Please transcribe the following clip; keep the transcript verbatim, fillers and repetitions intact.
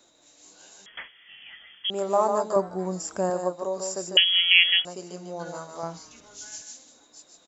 милана гогунская вопросы для филимонова.